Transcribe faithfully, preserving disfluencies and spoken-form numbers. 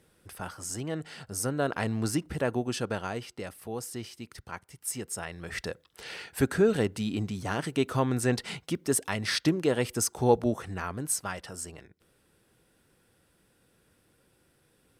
einfach singen, sondern ein musikpädagogischer Bereich, der vorsichtig praktiziert sein möchte. Für Chöre, die in die Jahre gekommen sind, gibt es ein stimmgerechtes Chorbuch namens Weitersingen.